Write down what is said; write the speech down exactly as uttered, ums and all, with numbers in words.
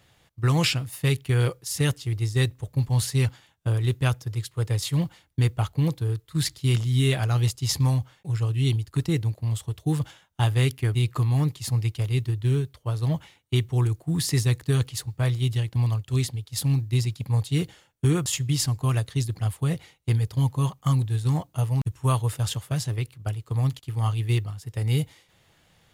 blanche fait que, certes, il y a eu des aides pour compenser euh, les pertes d'exploitation, mais par contre, euh, tout ce qui est lié à l'investissement aujourd'hui est mis de côté. Donc, on se retrouve avec des commandes qui sont décalées de deux, trois ans. Et pour le coup, ces acteurs qui ne sont pas liés directement dans le tourisme et qui sont des équipementiers, eux, subissent encore la crise de plein fouet et mettront encore un ou deux ans avant de pouvoir refaire surface avec bah, les commandes qui vont arriver bah, cette année.